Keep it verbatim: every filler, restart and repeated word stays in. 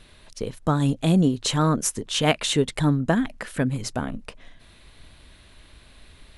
if by any chance the cheque should come back from his bank.